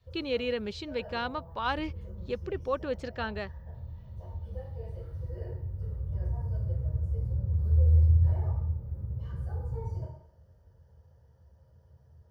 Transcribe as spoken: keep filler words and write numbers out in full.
கின் எரியற மிஷின் வைக்காம பாரு எப்படி போட்டு வச்சிருக்காங்க.